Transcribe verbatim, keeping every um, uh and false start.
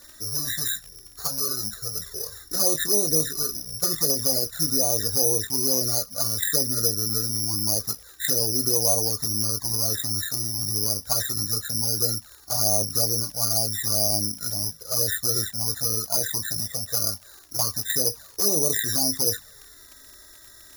有时候是看热力看得出来。You know, it's really the benefit of uh, T B I as a whole is we're really not uh, segmented into any one market. So we do a lot of work in the medical device industry. We do a lot of plastic injection molding, uh, government labs, um, you know, aerospace, military, all sorts of different uh, markets. So really what it's designed for is